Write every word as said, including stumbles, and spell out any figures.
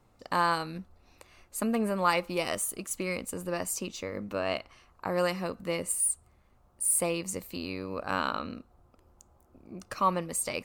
Um, some things in life, yes, experience is the best teacher, but I really hope this saves a few um, common mistakes